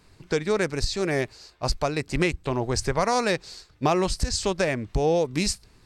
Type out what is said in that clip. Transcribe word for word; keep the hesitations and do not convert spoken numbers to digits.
Ulteriore pressione a Spalletti mettono queste parole, ma allo stesso tempo, visto